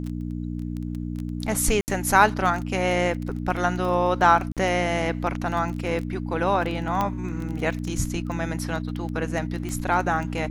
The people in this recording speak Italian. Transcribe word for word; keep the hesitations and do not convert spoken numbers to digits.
Eh sì, senz'altro anche p- parlando d'arte portano anche più colori, no? Mm, Gli artisti, come hai menzionato tu, per esempio, di strada anche